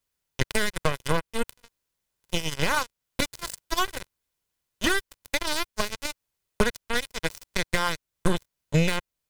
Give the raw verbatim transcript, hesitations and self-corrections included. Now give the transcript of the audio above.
hearing about drug use? Yeah, it just started. You're in a lady, but it's crazy to see a guy who's never